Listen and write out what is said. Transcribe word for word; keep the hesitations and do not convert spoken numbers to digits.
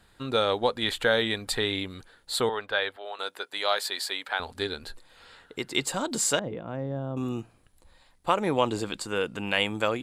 wonder what the Australian team saw in Dave Warner that the I C C panel didn't. It, it's hard to say. I um, part of me wonders if it's the, the name value